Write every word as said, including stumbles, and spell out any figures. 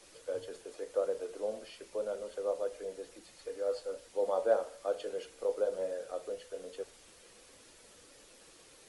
pe aceste sectoare de drum și până nu se va face o investiție serioasă vom avea aceleași probleme atunci când încep